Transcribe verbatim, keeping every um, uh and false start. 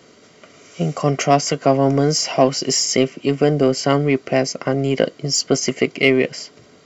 In contrast, the Government's house is safe even though some repairs are needed in specific areas.